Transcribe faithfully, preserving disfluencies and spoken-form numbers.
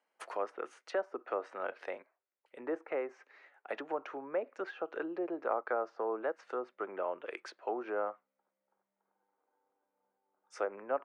Of course, that's just a personal thing. In this case, I do want to make this shot a little darker, so let's first bring down the exposure. So I'm not